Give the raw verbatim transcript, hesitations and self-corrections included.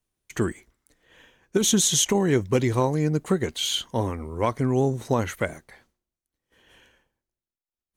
History. This is the story of Buddy Holly and the Crickets on Rock and Roll Flashback.